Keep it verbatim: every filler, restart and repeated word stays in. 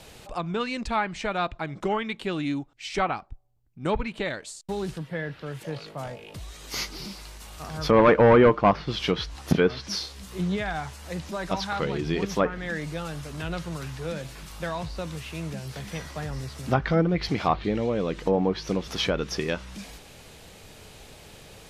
a million times, shut up. I'm going to kill you. Shut up. Nobody cares. Fully prepared for a fist fight. Uh, so like all your classes just fists? Yeah, it's like That's I'll have crazy. like one it's primary like... gun, but none of them are good. They're all submachine guns. I can't play on this one. That kind of makes me happy in a way, like almost enough to shed a tear.